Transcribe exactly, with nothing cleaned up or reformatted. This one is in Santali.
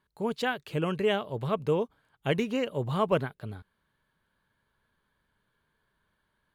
ᱠᱳᱪᱟᱜ ᱠᱷᱮᱞᱳᱰ ᱨᱮᱭᱟᱜ ᱚᱵᱷᱟᱵᱽ ᱫᱚ ᱟᱹᱰᱤ ᱜᱮ ᱚᱵᱷᱟᱵᱽ ᱟᱱᱟᱜ ᱠᱟᱱᱟ ᱾